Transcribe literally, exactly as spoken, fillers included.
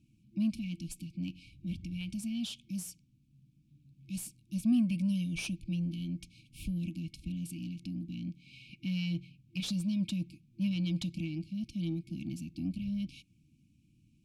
mint változtatni, mert a változás az, az, az mindig nagyon sok mindent forgat fel az életünkben. És ez nem csak, nyilván nem csak ránk hat, hanem a környezetünkre hat.